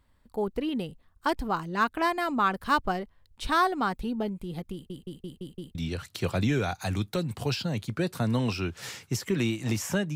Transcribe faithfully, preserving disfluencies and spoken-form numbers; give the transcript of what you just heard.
કોતરીને અથવા લાકડાના માળખા પર છાલમાંથી બનતી હતી. Qui aura lieu à, à l'automne prochain et qui peut être un enjeu. Est-ce que les, les syndicats